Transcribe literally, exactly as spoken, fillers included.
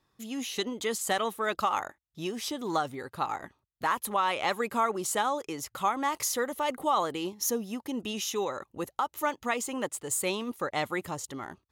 You shouldn't just settle for a car. You should love your car. That's why every car we sell is CarMax certified quality, so you can be sure with upfront pricing that's the same for every customer.